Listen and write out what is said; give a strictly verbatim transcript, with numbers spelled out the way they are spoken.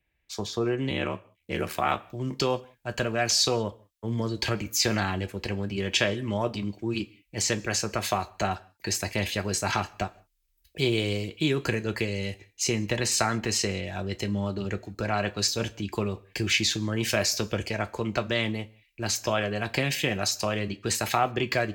so solo il nero e lo fa appunto attraverso un modo tradizionale, potremmo dire, cioè il modo in cui è sempre stata fatta questa keffia, questa hatta. E io credo che sia interessante, se avete modo, recuperare questo articolo che uscì sul manifesto, perché racconta bene la storia della keffia e la storia di questa fabbrica, di